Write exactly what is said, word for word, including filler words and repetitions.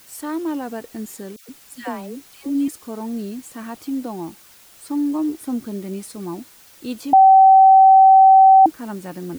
सा मालाबार ओनसोल जाय टेनिस खरंनि साहाथिं दङ, संगम समखोन्दोनि समाव इजिप्ट खालामजादोंमोन।